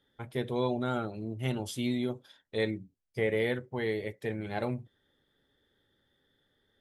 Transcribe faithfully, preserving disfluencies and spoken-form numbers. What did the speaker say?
más que todo una, un genocidio, el querer pues exterminar a un